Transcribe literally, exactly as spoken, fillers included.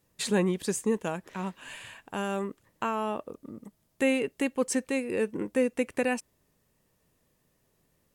myšlení, přesně tak. A, a, a ty, ty pocity, ty, ty, které